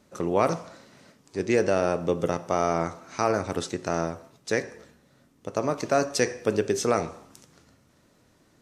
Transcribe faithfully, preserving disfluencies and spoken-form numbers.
keluar. Jadi ada beberapa hal yang harus kita cek. Pertama kita cek penjepit selang.